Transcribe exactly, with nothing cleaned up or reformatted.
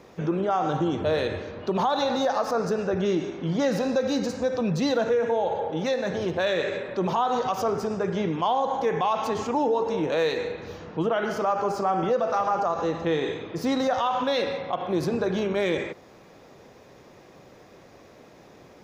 दुनिया नहीं है। तुम्हारे लिए असल ज़िंदगी ये ज़िंदगी जिसमें तुम जी रहे हो ये नहीं है। तुम्हारी असल ज़िंदगी मौत के बाद से शुरू होती है। हुज़ूर अलैहिस्सलातु वस्सलाम ये बताना चाहते थे, इसीलिए आपने अपनी ज़िंदगी में